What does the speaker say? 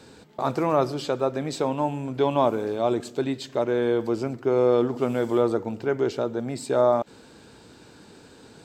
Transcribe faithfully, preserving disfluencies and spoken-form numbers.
Antrenorul a zis și a dat demisia un om de onoare, Alex Pelici, care, văzând că lucrurile nu evoluează cum trebuie, și-a demisia